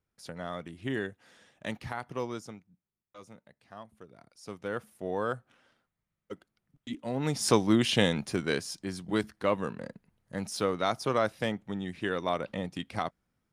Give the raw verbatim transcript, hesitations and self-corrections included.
externality here, and capitalism doesn't account for that. So therefore, the only solution to this is with government. And so that's what I think when you hear a lot of anti-capitalist